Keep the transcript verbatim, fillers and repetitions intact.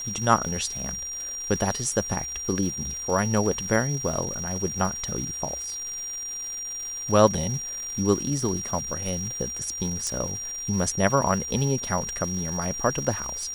You do not understand, but that is the fact, believe me, for I know it very well, and I would not tell you false. Well then, you will easily comprehend that this being so, you must never on any account come near my part of the house,